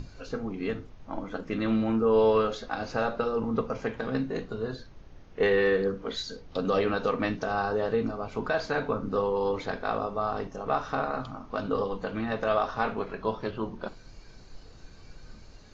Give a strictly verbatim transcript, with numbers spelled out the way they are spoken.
lo hace muy bien. Vamos, o sea, tiene un mundo, se ha adaptado al mundo perfectamente, entonces eh, pues cuando hay una tormenta de arena va a su casa, cuando se acaba va y trabaja, cuando termina de trabajar pues recoge su